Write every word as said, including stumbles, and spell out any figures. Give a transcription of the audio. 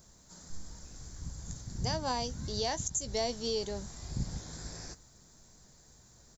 давай я в тебя верю